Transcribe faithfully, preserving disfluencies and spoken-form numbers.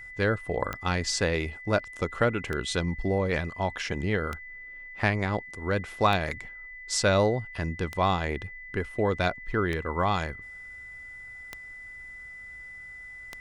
Therefore, I say, let the creditors employ an auctioneer, hang out the red flag, sell and divide before that period arrive.